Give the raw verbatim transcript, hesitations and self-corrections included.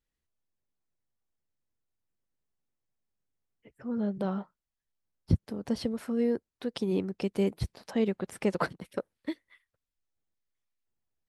そうなんだ。ちょっと私もそういう時に向けて、ちょっと体力つけとかないと。